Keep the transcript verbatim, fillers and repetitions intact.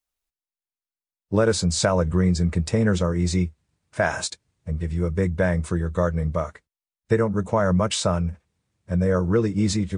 Lettuce and salad greens in containers are easy, fast, and give you a big bang for your gardening buck. They don't require much sun, and they are really easy to